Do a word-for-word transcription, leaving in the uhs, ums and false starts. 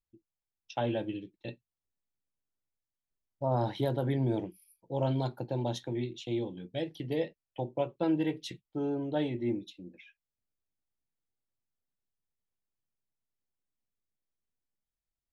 Çayla birlikte. Ah, ya da bilmiyorum. Oranın hakikaten başka bir şeyi oluyor. Belki de topraktan direkt çıktığında yediğim içindir.